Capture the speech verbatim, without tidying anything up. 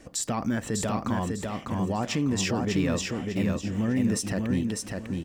stop method dot com and watching this short video and learning this technique.